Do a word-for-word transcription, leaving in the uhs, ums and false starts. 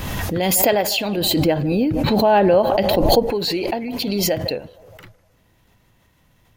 L'installation de ce dernier pourra alors être proposée à l'utilisateur.